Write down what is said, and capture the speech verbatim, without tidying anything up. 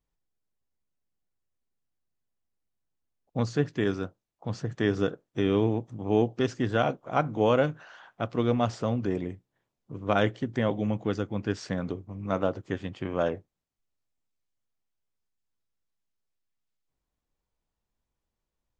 Com certeza, com certeza. Eu vou pesquisar agora a programação dele. Vai que tem alguma coisa acontecendo na data que a gente vai.